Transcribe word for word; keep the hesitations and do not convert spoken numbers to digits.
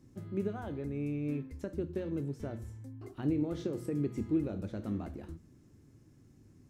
מדרג, אני קצת יותר מבוסס. אני משה עוסק בציפוי והלבשת אמבטיה.